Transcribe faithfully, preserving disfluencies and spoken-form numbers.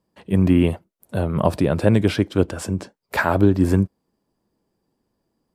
in die, ähm, auf die Antenne geschickt wird, das sind Kabel, die sind